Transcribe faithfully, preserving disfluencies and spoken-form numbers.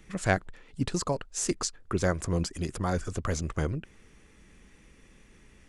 In fact, it has got six chrysanthemums in its mouth at the present moment.